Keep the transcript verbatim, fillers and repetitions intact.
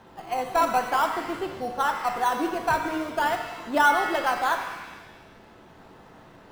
ऐसा बर्ताव तो किसी खूंखार अपराधी के साथ नहीं होता है। ये आरोप लगातार